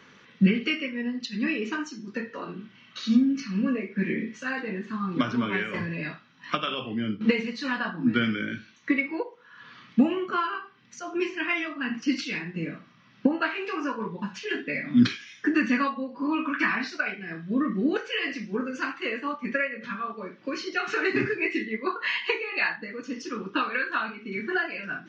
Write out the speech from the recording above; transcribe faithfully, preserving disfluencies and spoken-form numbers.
낼 때 되면은 전혀 예상치 못했던 긴 장문의 글을 써야 되는 상황이 발생을 해요. 하다가 보면. 네, 제출하다 보면. 네네. 그리고 뭔가 서밋을 하려고 하는데 제출이 안 돼요. 뭔가 행정적으로 뭐가 틀렸대요. 음. 근데 제가 뭐 그걸 그렇게 알 수가 있나요? 뭐를 뭐 틀렸는지 모르는 상태에서 데드라인을 당하고 있고 심장 소리도 크게 들리고 해결이 안 되고 제출을 못하고 이런 상황이 되게 흔하게 일어납니다.